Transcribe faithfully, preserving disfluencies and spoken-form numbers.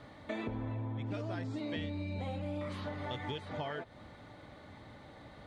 Because I spent a good part